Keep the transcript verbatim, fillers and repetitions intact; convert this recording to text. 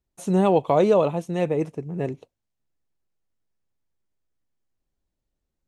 حاسس ان هي واقعيه ولا حاسس ان هي بعيده المنال؟